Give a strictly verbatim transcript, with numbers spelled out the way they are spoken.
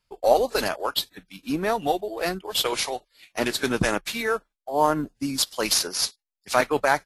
to all of the networks. It could be email, mobile, and or social, and it's going to then appear on these places. If I go back